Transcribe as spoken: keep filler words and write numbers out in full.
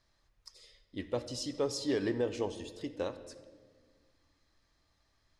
Il participe ainsi à l'émergence du street art.